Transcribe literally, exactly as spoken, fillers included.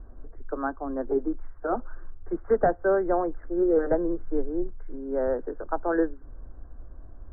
puis comment qu'on avait vécu ça. Puis suite à ça, ils ont écrit euh, la mini-série, puis euh, c'est ça, quand on l'a vu